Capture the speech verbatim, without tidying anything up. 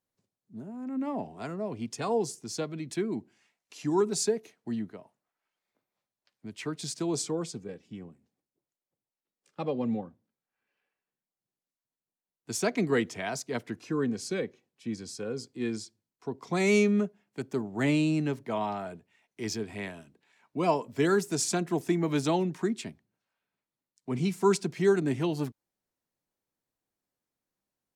I don't know. I don't know. He tells the seventy-two, cure the sick where you go. And the church is still a source of that healing. How about one more? The second great task after curing the sick, Jesus says, is proclaim that the reign of God is at hand. Well, there's the central theme of his own preaching. When he first appeared in the hills of